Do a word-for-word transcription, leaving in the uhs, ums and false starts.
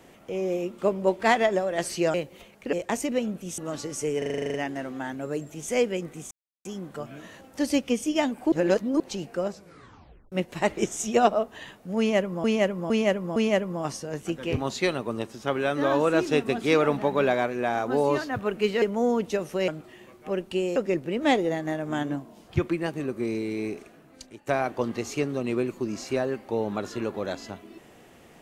eh, convocar a la oración. Eh, creo que hace veinticinco ese Gran Hermano, veintiséis, veinticinco. Entonces que sigan juntos los chicos. Me pareció muy hermoso, muy hermoso, muy hermoso, muy hermoso. Así que te emociona cuando estás hablando no, ahora, sí, se te quiebra un poco la, la me voz. Me emociona porque yo mucho fue, porque creo que el primer Gran Hermano. ¿Qué opinas de lo que está aconteciendo a nivel judicial con Marcelo Corazza?